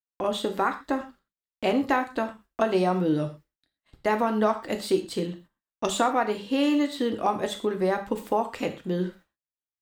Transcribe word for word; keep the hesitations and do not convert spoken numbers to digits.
også vagter, andagter og lærermøder. Der var nok at se til, og så var det hele tiden om at skulle være på forkant med.